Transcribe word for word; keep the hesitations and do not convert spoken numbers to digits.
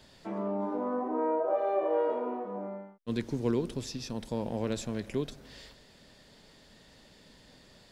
On découvre l'autre aussi, entre en relation avec l'autre.